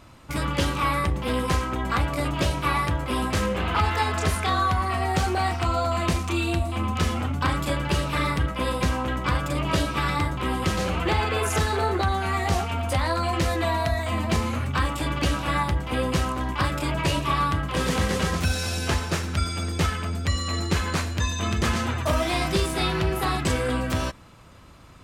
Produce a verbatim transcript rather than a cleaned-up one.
Could be happy, I could be happy. I'll go to Skye, my holiday. I could be happy, I could be happy. Maybe some mile down the Nile. I could be happy, I could be happy. All of these things I do.